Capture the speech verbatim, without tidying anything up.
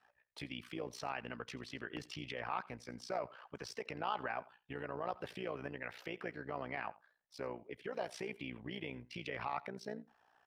to the field side. The number two receiver is T J Hawkinson. So with a stick and nod route, you're going to run up the field and then you're going to fake like you're going out. So if you're that safety reading T J Hawkinson,